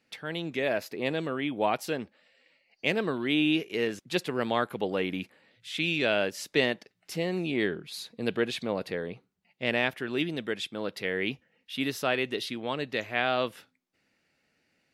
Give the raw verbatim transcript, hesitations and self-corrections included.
Turning guest, Anna Marie Watson. Anna Marie is just a remarkable lady. She uh, spent ten years in the British military, and after leaving the British military, she decided that she wanted to have